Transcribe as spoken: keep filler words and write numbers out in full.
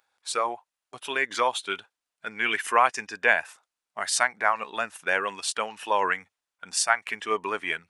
So, utterly exhausted and nearly frightened to death, I sank down at length there on the stone flooring and sank into oblivion